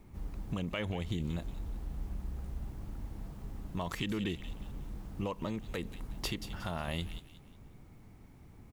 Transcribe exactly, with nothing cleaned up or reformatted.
เหมือนไปหัวหินน่ะหมอคิดดูดิรถมันติดชิบหาย